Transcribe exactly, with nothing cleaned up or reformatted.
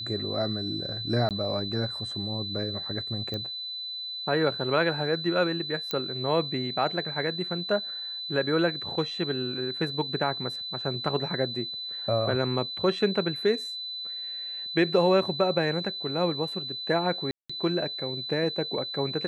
سجل واعمل لعبة وهجيلك خصومات باين وحاجات من كده. ايوه، خلي بالك الحاجات دي بقى، إيه اللي بيحصل ان هو بيبعت لك الحاجات دي، فانت لا بيقول لك تخش بالفيسبوك بتاعك مثلا عشان تاخد الحاجات دي. اه. فلما بتخش انت بالفيس، بيبدأ هو ياخد بقى بياناتك كلها والباسورد بتاعك وكل اكونتاتك واكونتات